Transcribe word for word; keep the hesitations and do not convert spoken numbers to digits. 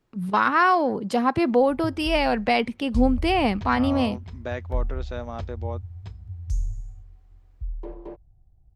Wow, जहाँ पे boat होती है और बैठ के घूमते हैं पानी में। हाँ, बैक वाटर्स है वहाँ पे बहुत।